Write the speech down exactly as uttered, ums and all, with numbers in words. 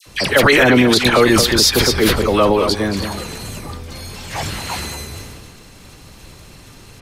Like every enemy was coded specifically for the level it was in.